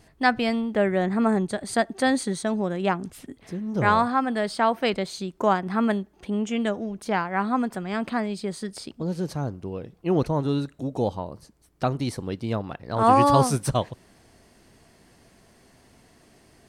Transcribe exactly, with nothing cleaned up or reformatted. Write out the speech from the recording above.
那边的人他们很 真, 真实生活的样子，真的、哦、然后他们的消费的习惯，他们平均的物价，然后他们怎么样看一些事情。哦，那真的差很多耶，因为我通常就是 Google 好当地什么一定要买，然后我就去超市找、哦